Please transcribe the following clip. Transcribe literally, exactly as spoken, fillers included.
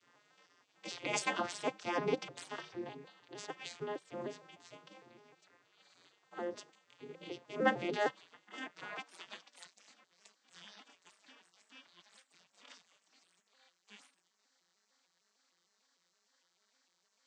Ich lese auch sehr gerne die Psalmen. Das habe ich schon mal so sehr gerne. Und immer wieder